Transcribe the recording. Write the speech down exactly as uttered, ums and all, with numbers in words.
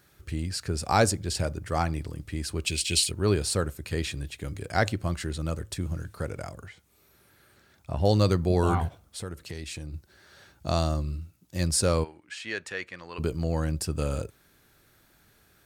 piece, because Isaac just had the dry needling piece, which is just a, really a certification that you go and get. Acupuncture is another two hundred credit hours, a whole nother board wow. certification. Um, and so she had taken a little bit more into the